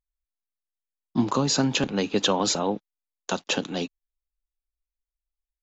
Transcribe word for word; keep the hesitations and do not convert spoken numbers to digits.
唔該伸出你嘅左手，突出嚟